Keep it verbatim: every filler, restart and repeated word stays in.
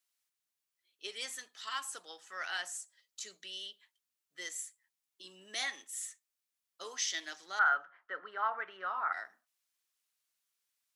It isn't possible for us to be this immense ocean of love that we already are.